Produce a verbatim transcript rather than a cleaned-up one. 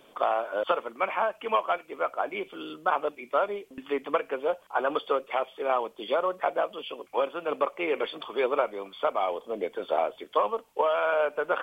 صرف المنحة كما وقع الاتفاق عليه في المحضر الإطاري الذي تمركز على مستوى اتحاد الصناعة والتجارة واتحاد الشغل، وارسلنا البرقية باش ندخل في إضراب يوم سبعة وثمانية تسعة سبتمبر، وتدخل